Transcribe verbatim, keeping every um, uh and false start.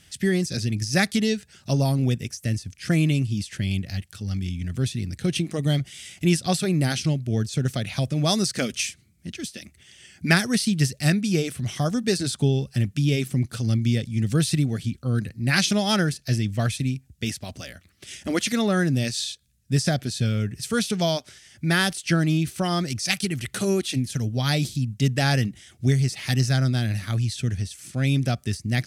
experience as an executive, along with extensive training. He's trained at Columbia University in the coaching program, and he's also a national board certified health and wellness coach. Interesting. Matt received his M B A from Harvard Business School and a B A from Columbia University, where he earned national honors as a varsity baseball player. And what you're going to learn in this This episode is, first of all, Matt's journey from executive to coach and sort of why he did that and where his head is at on that and how he sort of has framed up this next